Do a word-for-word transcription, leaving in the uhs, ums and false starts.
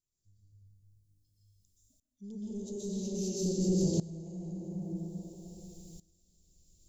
Ну,